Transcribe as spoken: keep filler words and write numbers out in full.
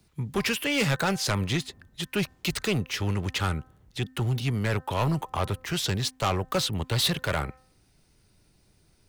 بہٕ چھس نہٕ یہ ہیکان سمجھتھ ز تُہۍ کتھ کٔنۍ چھو نہٕ وچھان ز تہنٛد یہ مےٚ رکاونک عادت چھ سٲنس تعلقس متٲثر کران۔